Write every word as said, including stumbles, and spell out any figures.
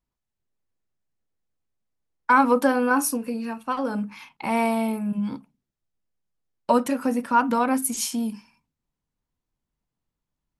Ah, voltando no assunto que a gente já falando. É, outra coisa que eu adoro assistir